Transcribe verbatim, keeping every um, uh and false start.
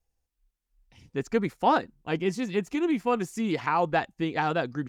it's going to be fun. Like, it's just, it's going to be fun to see how that thing, how that group